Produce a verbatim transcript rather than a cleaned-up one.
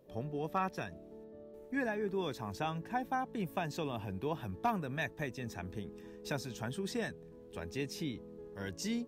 蓬勃发展。越来越多的厂商开发并贩售了很多很棒的 Mac 配件产品，像是传输线、转接器、耳机、